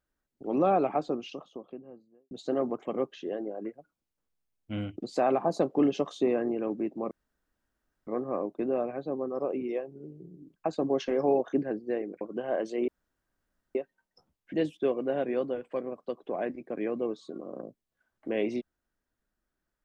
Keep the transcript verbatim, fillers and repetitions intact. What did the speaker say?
والله على حسب الشخص واخدها ازاي، بس انا ما بتفرجش يعني عليها. امم. بس على حسب كل شخص يعني، لو بيتمرنها او كده، على حسب انا رأيي يعني. حسب هو شيء هو واخدها ازاي، مش واخدها اذية. في ناس بتبقى واخدها رياضة، يفرغ طاقته عادي كرياضة، بس ما ما يأذيش